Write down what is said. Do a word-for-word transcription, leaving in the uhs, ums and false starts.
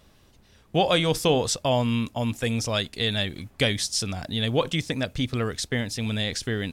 What are your thoughts on on things like, you know, ghosts and that? You know, what do you think that people are experiencing when they experience